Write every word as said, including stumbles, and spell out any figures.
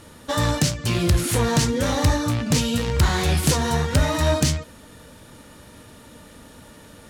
You follow me, I follow.